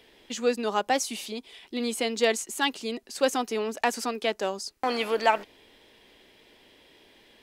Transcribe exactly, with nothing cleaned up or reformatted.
La joueuse n'aura pas suffi. Les Nice Angels s'inclinent soixante et onze à soixante-quatorze. Au niveau de l'arbitre.